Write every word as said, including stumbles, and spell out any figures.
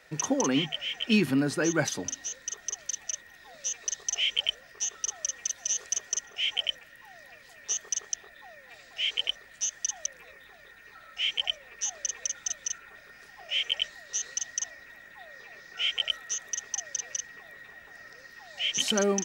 and calling even as they wrestle. So